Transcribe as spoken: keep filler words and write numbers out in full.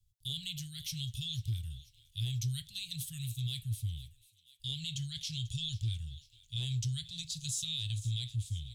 Omnidirectional polar pattern. I am directly in front of the microphone. Omnidirectional polar pattern. I am directly to the side of the microphone.